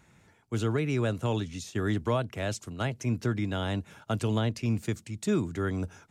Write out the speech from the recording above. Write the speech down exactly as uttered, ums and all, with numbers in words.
was a radio anthology series broadcast from nineteen thirty-nine until nineteen fifty-two during the